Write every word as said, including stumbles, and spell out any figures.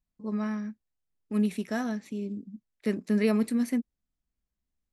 poco más unificada, así ten- tendría mucho más sentido.